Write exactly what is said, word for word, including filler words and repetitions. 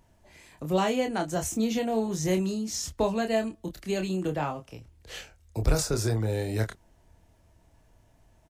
Vlaje nad zasněženou zemí s pohledem utkvělým do dálky. Obraz zimy, jak